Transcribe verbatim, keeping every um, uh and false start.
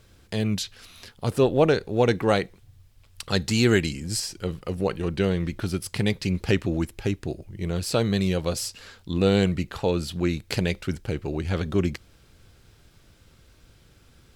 And I thought, what a what a great idea it is of, of what you're doing, because it's connecting people with people. You know, so many of us learn because we connect with people. We have a good